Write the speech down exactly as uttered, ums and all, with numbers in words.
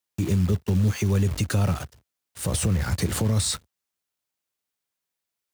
بالطموح والابتكارات، فصنعت الفرص